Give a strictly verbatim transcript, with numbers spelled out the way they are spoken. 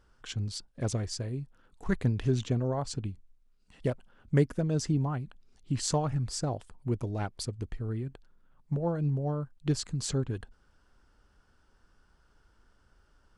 actions, as I say, quickened his generosity. Yet, make them as he might, he saw himself, with the lapse of the period, more and more disconcerted.